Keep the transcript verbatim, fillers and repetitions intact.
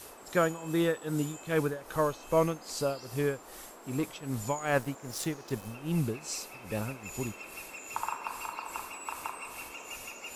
What's going on there in the U K with our correspondence uh, with her election via the Conservative members, about one hundred forty